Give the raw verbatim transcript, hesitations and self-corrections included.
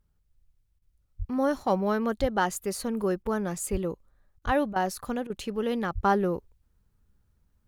মই সময়মতে bus station গৈ পোৱা নাছিলো আৰু বাছখনত উঠিবলৈ নাপালোঁ।